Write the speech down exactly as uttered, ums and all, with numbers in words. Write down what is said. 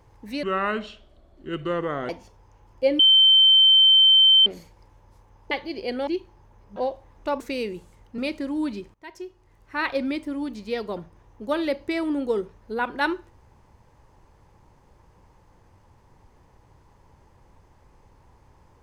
virage e daraji en ɗiɗi e noon o tob feewi métre uji tati ha e métre uji jeegom golle pewnugol lamɗam